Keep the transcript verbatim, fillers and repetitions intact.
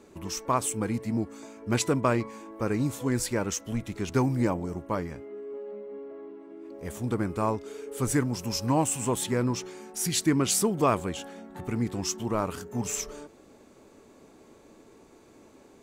do espaço marítimo, mas também para influenciar as políticas da União Europeia. É fundamental fazermos dos nossos oceanos sistemas saudáveis que permitam explorar recursos